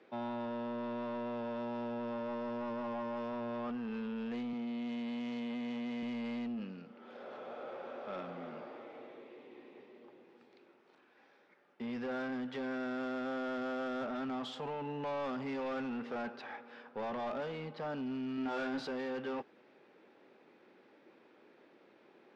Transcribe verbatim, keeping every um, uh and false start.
إذا جاء نصر الله والفتح ورأيت الناس يدخلون